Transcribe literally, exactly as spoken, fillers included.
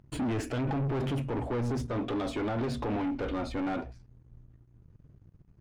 y están compuestos por jueces tanto nacionales como internacionales.